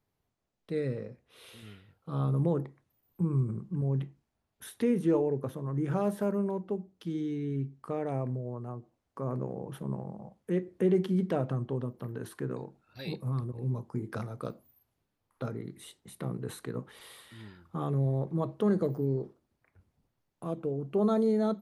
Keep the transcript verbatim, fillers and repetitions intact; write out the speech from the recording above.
で、うん。あのもう、うん、もうリステージはおろか、そのリハーサルの時からもうなんかあのそのエ、エレキギター担当だったんですけど、はい。うあのうまくいかなかったりし、したんですけど、うん。あの、まあ、とにかく、あと大人になっ